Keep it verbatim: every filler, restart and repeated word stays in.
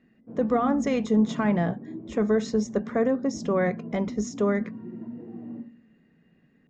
The Bronze Age in China traverses the protohistoric and historic